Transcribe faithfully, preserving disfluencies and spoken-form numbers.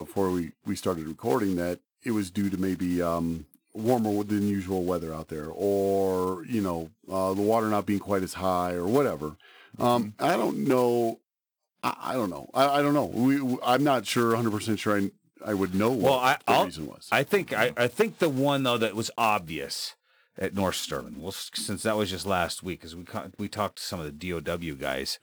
before we, we started recording that it was due to maybe um, warmer than usual weather out there, or, you know, uh, the water not being quite as high or whatever. Um, I don't know. I, I don't know. I, I don't know. We, we, I'm not sure, one hundred percent sure I, I would know well, what I, the I'll, reason was. I think I, I think the one, though, that was obvious at North Sterling, well, since that was just last week, because we we talked to some of the D O W guys,